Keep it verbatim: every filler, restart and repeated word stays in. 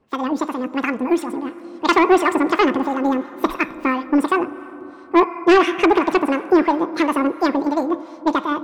Så jag ursäkta sig att man inte använder Ursula som gjorde det. Men kanske var Ursula också som träffade den här pedofilen via en sexapp för homosexuella. Och det här hade kunnat betraktas som en enskild händelse av en enskild individ, vilket